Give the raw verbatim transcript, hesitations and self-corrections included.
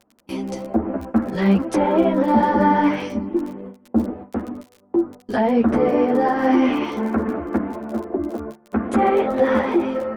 Like daylight, like daylight, daylight.